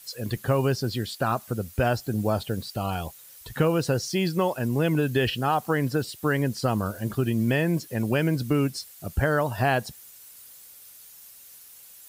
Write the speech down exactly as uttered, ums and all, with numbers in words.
and Tecovas is your stop for the best in Western style. Tecovas has seasonal and limited edition offerings this spring and summer, including men's and women's boots, apparel, hats.